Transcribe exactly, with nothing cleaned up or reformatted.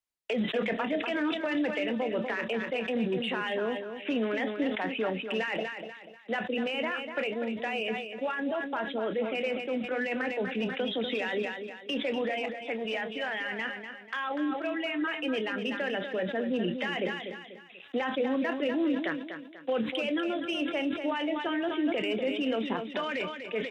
Es, lo que pasa es que no nos pueden meter en Bogotá este embuchado sin una explicación clara. La primera pregunta es, ¿cuándo pasó de ser esto un problema de conflicto social y seguridad, seguridad ciudadana a un problema en el ámbito de las fuerzas militares? La segunda pregunta, ¿por qué no nos dicen cuáles son los intereses y los actores que